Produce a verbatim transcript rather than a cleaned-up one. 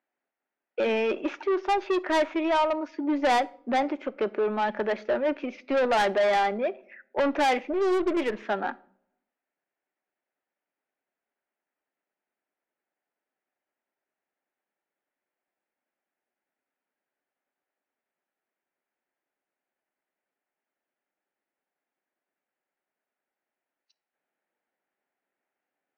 Ee, istiyorsan şey Kayseri yağlaması güzel. Ben de çok yapıyorum arkadaşlarım. Hep istiyorlar da yani. Onun tarifini verebilirim sana.